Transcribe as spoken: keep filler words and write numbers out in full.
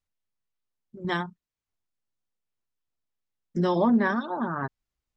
No, no, nada.